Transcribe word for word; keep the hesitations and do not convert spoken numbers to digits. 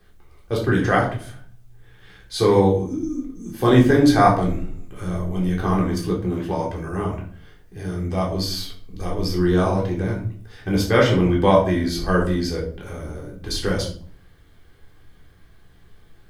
That's pretty attractive. So funny things happen uh, when the economy is flipping and flopping around. And that was that was the reality then. And especially when we bought these R Vs at uh, distressed